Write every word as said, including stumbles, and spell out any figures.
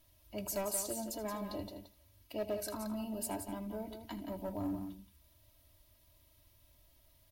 Exhausted and surrounded, Gebek's army was outnumbered and overwhelmed.